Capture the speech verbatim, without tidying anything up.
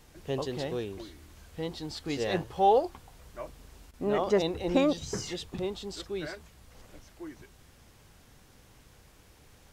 Pinch okay. and squeeze. Pinch and squeeze. Yeah. And pull? No. No, just and, and pinch. You just, just pinch and just squeeze. Pinch and squeeze it.